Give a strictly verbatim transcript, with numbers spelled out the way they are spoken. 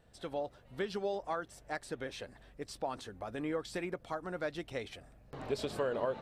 Festival Visual Arts Exhibition. It's sponsored by the New York City Department of Education. This was for an art